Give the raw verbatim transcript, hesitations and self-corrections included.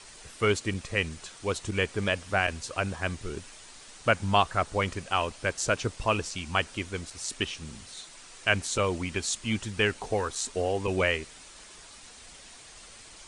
The first intent was to let them advance unhampered, but Maka pointed out that such a policy might give them suspicions, and so we disputed their course all the way.